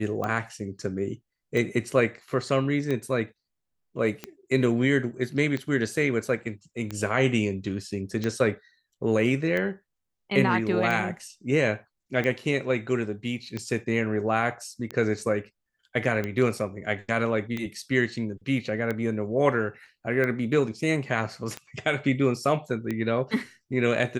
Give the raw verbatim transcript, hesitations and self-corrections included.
relaxing to me. It, it's like, for some reason, it's like, like in a weird, it's maybe it's weird to say, but it's like anxiety inducing to just like lay there and, and not relax. Do yeah. Like I can't like go to the beach and sit there and relax because it's like, I gotta be doing something. I gotta like be experiencing the beach. I gotta be in the water. I gotta be building sandcastles. I gotta be doing something, you know, you know, at the